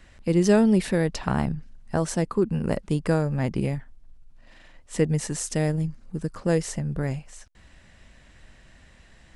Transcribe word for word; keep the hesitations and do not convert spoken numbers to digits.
"It is only for a time, else I couldn't let thee go, my dear," said Missus Sterling with a close embrace.